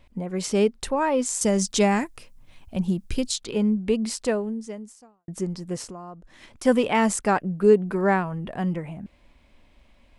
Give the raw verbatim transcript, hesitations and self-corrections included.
"Never say it twice," says Jack, and he pitched in big stones and sods into the slob till the ass got good ground under him.